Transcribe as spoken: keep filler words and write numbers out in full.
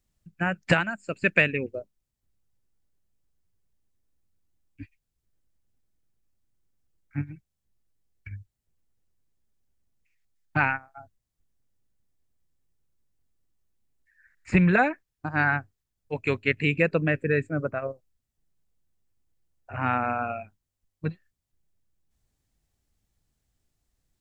ना जाना सबसे पहले होगा। हम्म, हाँ। शिमला। हाँ। ओके ओके ठीक है, तो मैं फिर इसमें बताओ। हाँ। मुझे